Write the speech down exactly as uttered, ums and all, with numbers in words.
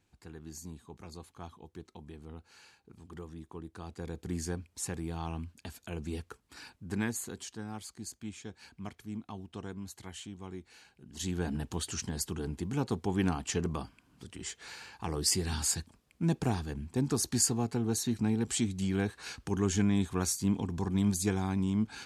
na televizních obrazovkách opět objevil v kdo ví kolikáté repríze seriál F L Věk. Dnes čtenářsky spíše mrtvým autorem strašívali dříve neposlušné studenty. Byla to povinná četba, totiž Alois Jirásek. Neprávem. Tento spisovatel ve svých nejlepších dílech, podložených vlastním odborným vzděláním,